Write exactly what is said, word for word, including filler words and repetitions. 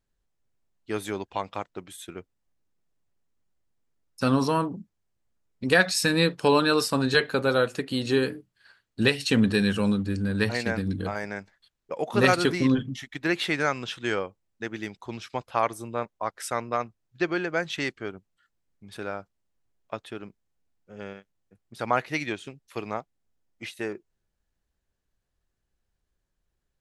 Yazıyordu pankartta bir sürü. Sen o zaman, gerçi seni Polonyalı sanacak kadar artık iyice lehçe mi denir onun diline? Lehçe Aynen, deniliyor. aynen. Ya o kadar da Lehçe değil. konuş. Çünkü direkt şeyden anlaşılıyor. Ne bileyim konuşma tarzından, aksandan. Bir de böyle ben şey yapıyorum. Mesela atıyorum. eee, mesela markete gidiyorsun fırına. İşte